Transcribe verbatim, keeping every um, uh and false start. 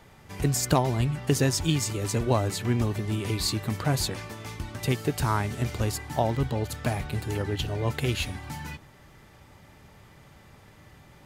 Installing is as easy as it was removing the A C compressor. Take the time and place all the bolts back into the original location.